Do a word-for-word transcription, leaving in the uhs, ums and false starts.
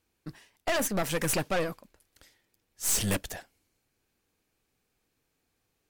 Eller ska jag bara försöka släppa det, Jakob? Släpp det.